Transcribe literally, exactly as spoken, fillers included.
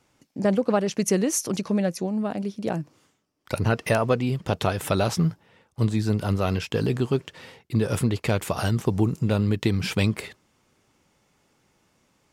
Dann Lucke war der Spezialist und die Kombination war eigentlich ideal. Dann hat er aber die Partei verlassen und Sie sind an seine Stelle gerückt, in der Öffentlichkeit vor allem verbunden dann mit dem Schwenk